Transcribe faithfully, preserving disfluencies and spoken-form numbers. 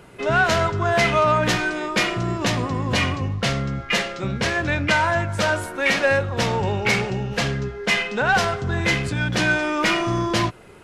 Love, where are you? The many nights I stayed at home, nothing to do.